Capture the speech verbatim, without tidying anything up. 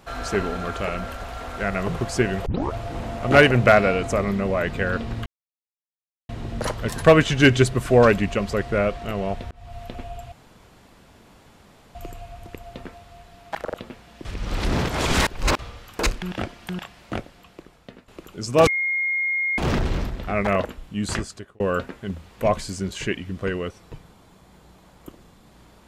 Save it one more time. Yeah, and I'm a quick saving. I'm not even bad at it, so I don't know why I care. I probably should do it just before I do jumps like that. Oh well. There's a lot of, I don't know, useless decor and boxes and shit you can play with.